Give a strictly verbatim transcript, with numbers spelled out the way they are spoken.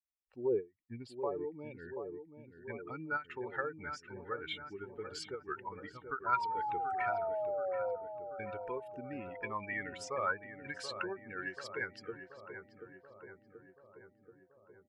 flig in a spiral manner, an unnatural hardness and reddish would have been discovered on the upper aspect of the calf, and above the knee and on the inner side, an extraordinary expanse of